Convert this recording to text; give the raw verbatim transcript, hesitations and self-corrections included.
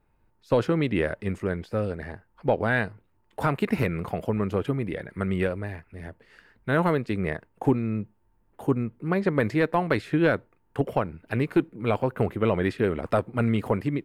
โซเชียลมีเดียอินฟลูเอนเซอร์นะฮะเขาบอกว่าความคิดเห็นของคนบนโซเชียลมีเดียเนี่ยมันมีเยอะมากนะครับในความเป็นจริงเนี่ยคุณคุณไม่จำเป็นที่จะต้องไปเชื่อทุกคนอันนี้คือเราก็คงคิดว่าเราไม่ได้เชื่ออยู่แล้วแต่มันมีคนที่